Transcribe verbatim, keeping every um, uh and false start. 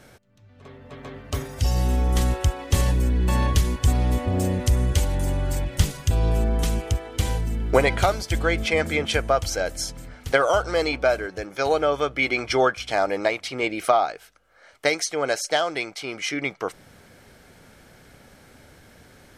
When it comes to great championship upsets, there aren't many better than Villanova beating Georgetown in nineteen eighty-five, thanks to an astounding team shooting performance.